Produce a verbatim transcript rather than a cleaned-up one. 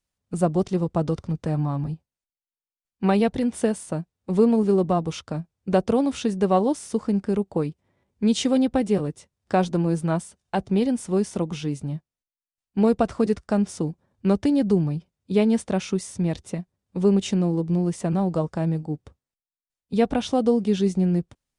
заботливо подоткнутая мамой. «Моя принцесса», — вымолвила бабушка, дотронувшись до волос сухонькой рукой, — «ничего не поделать, каждому из нас отмерен свой срок жизни. Мой подходит к концу, но ты не думай, я не страшусь смерти», — вымученно улыбнулась она уголками губ. «Я прошла долгий жизненный путь,